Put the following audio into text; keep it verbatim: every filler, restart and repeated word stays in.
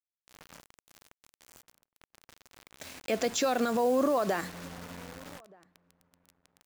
Это черного урода!